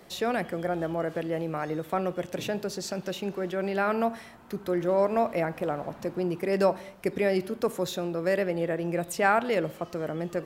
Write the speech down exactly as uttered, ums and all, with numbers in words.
Passione e anche un grande amore per gli animali, lo fanno per trecentosessantacinque giorni l'anno, tutto il giorno e anche la notte, quindi credo che prima di tutto fosse un dovere venire a ringraziarli e l'ho fatto veramente